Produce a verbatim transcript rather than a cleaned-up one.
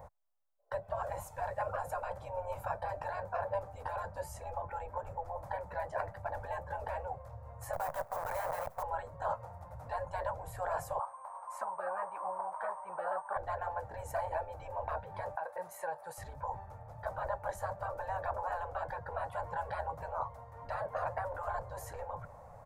Ketua S P R M Azam Hakim menyifatkan geran R M tiga ratus lima puluh ribu diumumkan kerajaan kepada Belia Terengganu sebagai pemberian dari pemerintah dan tiada unsur rasuah. Sumbangan diumumkan Timbalan Perdana Menteri Zahid Hamidi membabikan R M seratus ribu kepada Persatuan Belia Gabungan Lembaga Kemajuan Terengganu Tengah dan R M dua ratus lima puluh